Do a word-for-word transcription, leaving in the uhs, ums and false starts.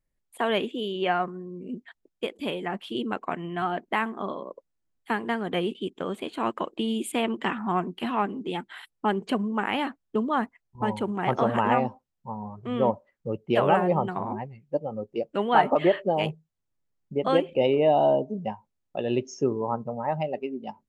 Sau đấy thì um, tiện thể là khi mà còn ờ, đang ở đang đang ở đấy thì tớ sẽ cho cậu đi xem cả hòn cái hòn gì à? Hòn Trống Mái à? Đúng rồi, Ờ, hòn Trống Mái hòn ở Trống Hạ Mái à? Long. Ờ, Ừ, đúng rồi, nổi tiếng kiểu lắm là cái hòn Trống nó Mái này, rất là nổi tiếng. đúng Bạn rồi. có biết ờ, cái biết biết ơi cái ờ, gì nhỉ, gọi là lịch sử của hòn Trống Mái không? Hay là cái gì nhỉ?